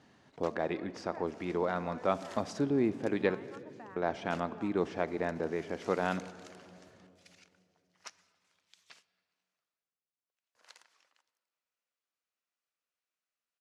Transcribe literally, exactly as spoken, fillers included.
Polgári ügyszakos bíró elmondta, a szülői felügyeletásának bírósági rendezése során